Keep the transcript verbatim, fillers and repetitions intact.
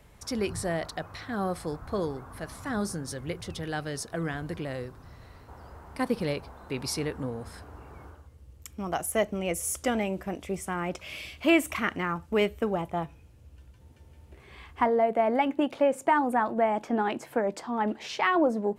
still exert a powerful pull for thousands of literature lovers around the globe. Kathy Killick, B B C Look North. Well, that's certainly a stunning countryside. Here's Kat now with the weather. Hello there. Lengthy clear spells out there tonight for a time. Showers will